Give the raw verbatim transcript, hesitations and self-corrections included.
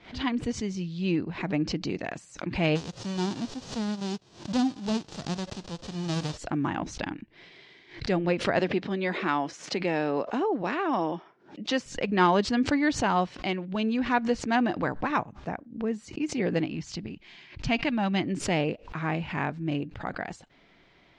Sometimes this is you having to do this, okay? It's not necessarily, don't wait for other people to notice a milestone. Don't wait for other people in your house to go, oh, wow. Just acknowledge them for yourself. And when you have this moment where, wow, that was easier than it used to be, take a moment and say, I have made progress.